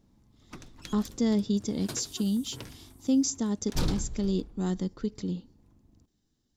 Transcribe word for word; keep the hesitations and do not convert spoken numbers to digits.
After a heated exchange, things started to escalate rather quickly.